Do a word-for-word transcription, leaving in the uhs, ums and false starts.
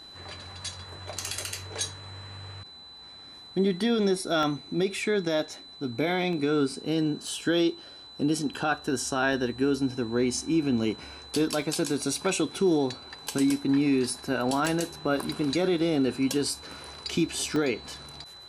When you're doing this, um, make sure that the bearing goes in straight and isn't cocked to the side, that it goes into the race evenly. There, like I said, there's a special tool that you can use to align it, but you can get it in if you just keep straight.